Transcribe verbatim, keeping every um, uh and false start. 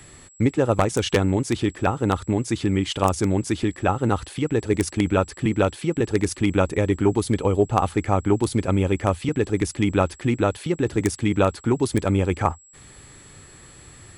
Mittlerer weißer Stern Mondsichel klare Nacht Mondsichel Milchstraße Mondsichel klare Nacht vierblättriges Kleeblatt Kleeblatt vierblättriges Kleeblatt Erde Globus mit Europa Afrika Globus mit Amerika vierblättriges Kleeblatt Kleeblatt vierblättriges Kleeblatt Globus mit Amerika